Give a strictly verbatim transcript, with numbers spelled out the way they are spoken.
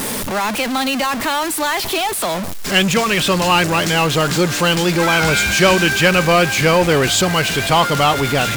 rocketmoney.com slash cancel. And joining us on the line right now is our good friend, legal analyst Joe diGenova. Joe, there is so much to talk about. We got